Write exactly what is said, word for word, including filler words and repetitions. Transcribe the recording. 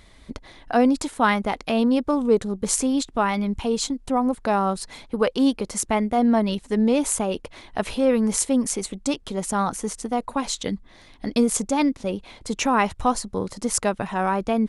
only to find that amiable Riddle besieged by an impatient throng of girls who were eager to spend their money for the mere sake of hearing the Sphinx's ridiculous answers to their question, and incidentally to try if possible to discover her identity.